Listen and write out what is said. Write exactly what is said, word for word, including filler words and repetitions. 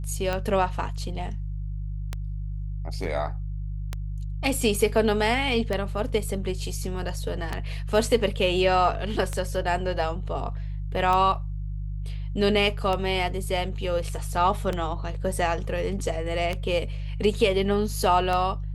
Zio trova facile. Ma se ha. Eh sì, secondo me il pianoforte è semplicissimo da suonare. Forse perché io lo sto suonando da un po', però non è come ad esempio il sassofono o qualcos'altro del genere che richiede non solo